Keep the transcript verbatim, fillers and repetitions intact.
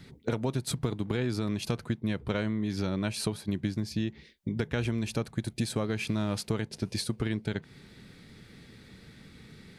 работят супер добре и за нещата, които ние правим и за наши собствени бизнеси. Да кажем, нещата, които ти слагаш на сторитата ти, супер интерактивни.